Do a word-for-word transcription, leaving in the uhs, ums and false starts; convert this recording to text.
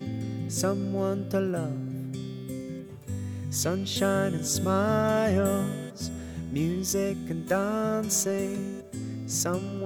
someone to love, sunshine and smiles, music and dancing, someone